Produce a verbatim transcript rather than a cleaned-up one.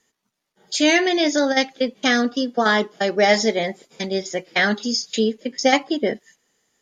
Chairman is elected county-wide by residents and is the county's chief executive.